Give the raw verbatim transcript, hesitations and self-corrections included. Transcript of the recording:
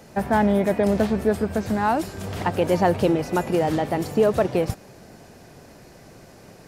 Sani, que té moltes sortides professionals. Aquest és el que més m'ha cridat l'atenció perquè